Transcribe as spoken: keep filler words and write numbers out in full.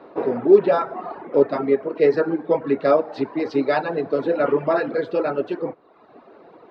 con bulla, o también porque debe ser muy complicado, si, si ganan entonces la rumba del resto de la noche con